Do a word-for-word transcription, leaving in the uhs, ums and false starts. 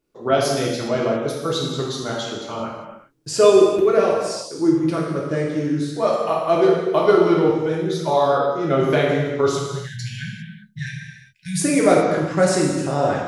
resonates in a way like this person took some extra time. So what else? We, we talked about thank yous. Well, uh, other other little things are, you know, thanking the person for your time. I was thinking about compressing time.